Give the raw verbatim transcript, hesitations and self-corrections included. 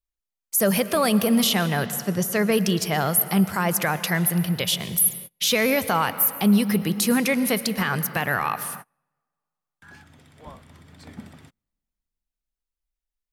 So hit the link in the show notes for the survey details and prize draw terms and conditions. Share your thoughts, and you could be two hundred fifty pounds better off.